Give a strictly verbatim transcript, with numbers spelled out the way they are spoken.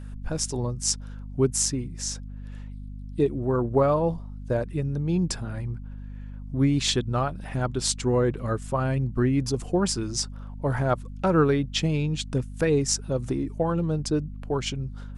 pestilence would cease. It were well that in the meantime we should not have destroyed our fine breeds of horses, or have utterly changed the face of the ornamented portion